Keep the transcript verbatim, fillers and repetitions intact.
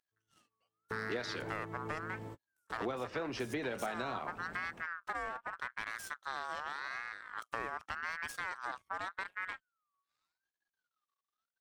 Yes, sir. Well, the film should be there by now.